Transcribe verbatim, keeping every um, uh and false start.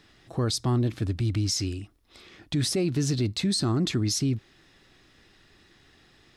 correspondent for the B B C. Doucet visited Tucson to receive